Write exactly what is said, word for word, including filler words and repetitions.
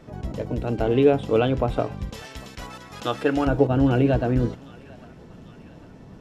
ya con tantas ligas, o el año pasado. No, es que el Mónaco ganó una liga también